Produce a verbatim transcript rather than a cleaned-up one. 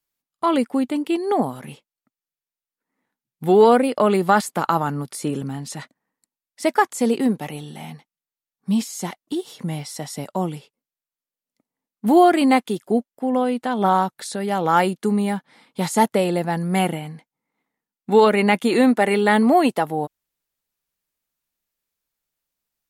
oli kuitenkin nuori. Vuori oli vasta avannut silmänsä. Se katseli ympärilleen. Missä ihmeessä se oli? Vuori näki kukkuloita, laaksoja, laitumia ja säteilevän meren. Vuori näki ympärillään muita vuoria.